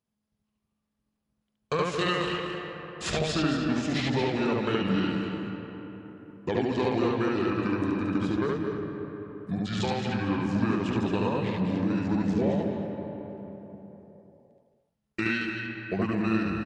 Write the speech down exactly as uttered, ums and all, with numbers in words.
Affaire français de Souche vous a envoyé un mail hier. D'abord vous a envoyé un mail il y a quelques semaines, nous disant qu'il voulait un petit peu d'âge, il voulait nous voir. Et on est nommé